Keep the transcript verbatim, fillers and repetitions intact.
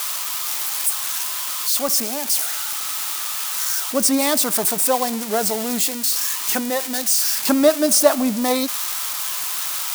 So what's the answer? What's the answer for fulfilling resolutions, commitments, commitments that we've made?